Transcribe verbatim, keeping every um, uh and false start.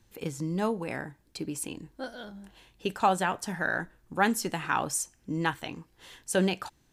is nowhere to be seen. Uh-uh. He calls out to her, runs through the house, nothing. So Nick